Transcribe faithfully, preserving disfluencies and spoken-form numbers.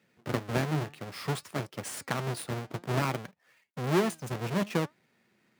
problemy, jakie oszustwa, jakie skamy są popularne. Jest w zależności od